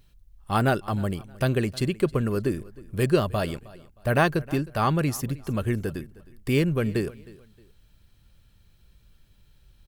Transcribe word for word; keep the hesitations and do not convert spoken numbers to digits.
ஆனால் அம்மணி தங்களைச் சிரிக்கப் பண்ணுவது வெகு அபாயம் தடாகத்தில் தாமரை சிரித்து மகிழ்ந்தது தேன் வண்டு.